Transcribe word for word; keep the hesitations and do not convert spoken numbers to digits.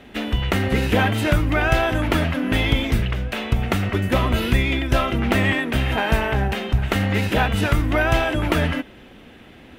You got to run with me. We're gonna leave those men behind. You got to run.